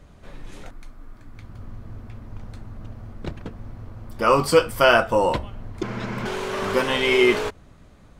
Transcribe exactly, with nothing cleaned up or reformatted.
Go to Fairport. I'm gonna need